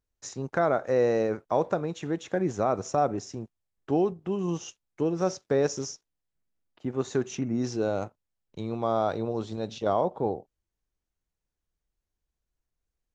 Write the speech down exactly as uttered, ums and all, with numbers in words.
Sim, cara, é altamente verticalizada, sabe? Assim, todos, os- todas as peças que você utiliza em uma, em uma usina de álcool,